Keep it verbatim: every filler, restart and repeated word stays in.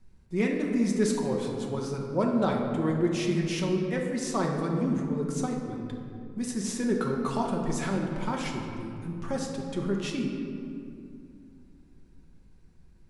The end of these discourses was that one night during which she had shown every sign of unusual excitement, Missus Sinico caught up his hand passionately and pressed it to her cheek.